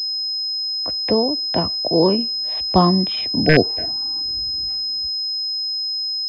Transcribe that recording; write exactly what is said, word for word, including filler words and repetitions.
Кто такой Спанч Боб?